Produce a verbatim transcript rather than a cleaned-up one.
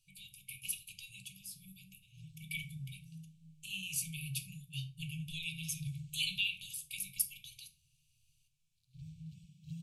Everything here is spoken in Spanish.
Porque es lo que te he dicho, es súper venta, pero quiero comprar. Y se me ha hecho una, una ampolla en el cerebro. Y el Baldurf, que sé que es por tontos.